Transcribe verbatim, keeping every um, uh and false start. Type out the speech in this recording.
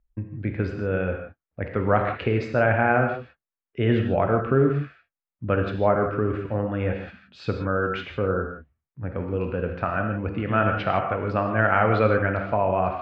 because the like the ruck case that I have is waterproof, but it's waterproof only if submerged for like a little bit of time. And with the amount of chop that was on there, I was either going to fall off